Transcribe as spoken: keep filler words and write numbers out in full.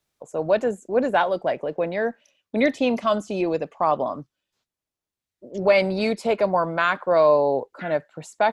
So what does, what does that look like? Like when you're, when your team comes to you with a problem, when you take a more macro kind of perspective,